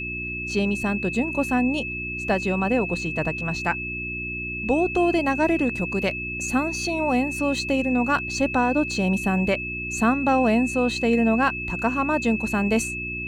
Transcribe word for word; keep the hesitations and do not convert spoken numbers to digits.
ちえみさんとじゅんこさんにスタジオまでお越しいただきました。冒頭で流れる曲で三線を演奏しているのがシェパードちえみさんで、サンバを演奏しているのが高浜純子さんです。